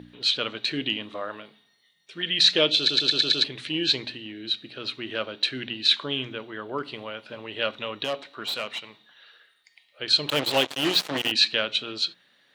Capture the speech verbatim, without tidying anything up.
instead of a two D environment. three D Sketch is, is, is, is confusing to use because we have a two D screen that we are working with and we have no depth perception. I sometimes like to use three D sketches